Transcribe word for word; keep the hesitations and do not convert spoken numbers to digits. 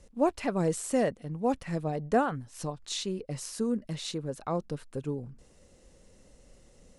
"What have I said and what have I done?" thought she as soon as she was out of the room.